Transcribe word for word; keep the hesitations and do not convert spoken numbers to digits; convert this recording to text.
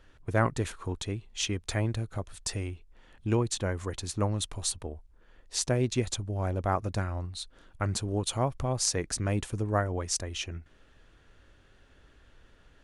Without difficulty, she obtained her cup of tea, loitered over it as long as possible, stayed yet a while about the downs, and towards half past six made for the railway station.